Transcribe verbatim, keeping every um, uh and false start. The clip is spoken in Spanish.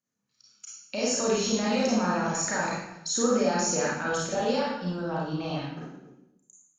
Es originario de Madagascar, sur de Asia, Australia y Nueva Guinea.